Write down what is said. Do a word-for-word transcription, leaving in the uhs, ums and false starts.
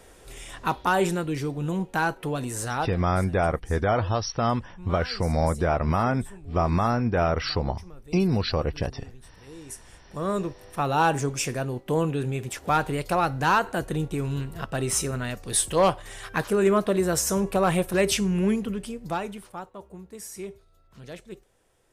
A página do jogo não está atualizada. که من در پدر هستم و شما در من و من در شما. این مشارکته. Quando falaram o jogo chegar no outono de dois mil e vinte e quatro e aquela data trinta e um aparecia lá na Apple Store, aquilo ali é uma atualização que ela reflete muito do que vai de fato acontecer. Eu já expliquei.